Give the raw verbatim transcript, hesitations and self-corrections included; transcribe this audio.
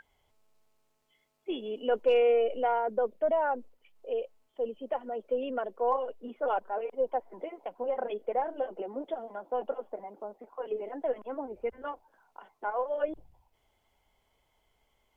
Sí, lo que la doctora eh, Felicitas Maistegui marcó, hizo a través de esta sentencia, fue reiterar lo que muchos de nosotros en el Consejo Deliberante veníamos diciendo hasta hoy,